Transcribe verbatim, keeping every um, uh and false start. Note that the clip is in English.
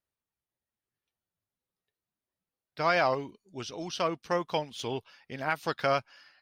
Dio was also proconsul in Africa